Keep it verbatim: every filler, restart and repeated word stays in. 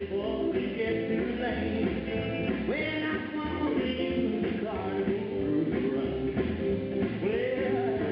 Before we get too late, when I fall in the garden.